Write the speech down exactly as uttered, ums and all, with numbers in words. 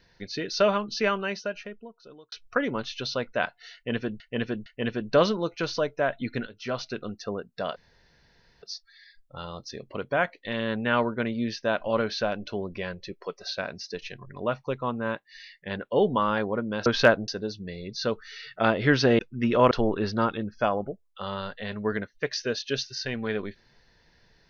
You can see it. So how, see how nice that shape looks? It looks pretty much just like that. And if it and if it and if it doesn't look just like that, you can adjust it until it does. Uh, let's see. I'll put it back, and now we're going to use that auto satin tool again to put the satin stitch in. We're going to left click on that, and oh my, what a mess auto satin it has made. So uh, here's a the auto tool is not infallible, uh, and we're going to fix this just the same way that we